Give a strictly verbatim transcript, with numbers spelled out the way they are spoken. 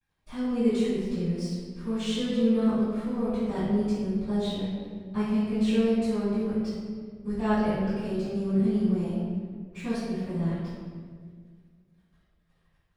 Tell me the truth, dearest, for should you not look forward to that meeting with pleasure, I can contrive to undo it, without implicating you in any way. Trust me for that.